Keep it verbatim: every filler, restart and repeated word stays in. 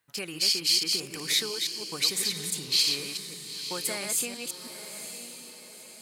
这里是十点读书，我是苏明锦时，我在新